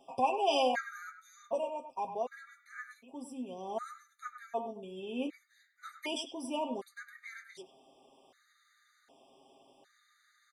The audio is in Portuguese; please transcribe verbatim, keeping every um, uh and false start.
a panela. Agora ela, a bota cozinhando, alumínio, deixa cozinhar muito.